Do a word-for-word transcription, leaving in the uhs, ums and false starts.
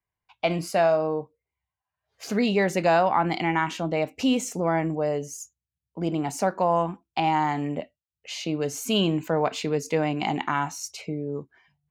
And so three years ago on the International Day of Peace, Lauren was leading a circle and she was seen for what she was doing and asked to